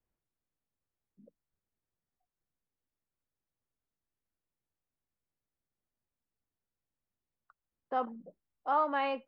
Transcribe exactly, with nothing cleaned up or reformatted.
طب اه معاك.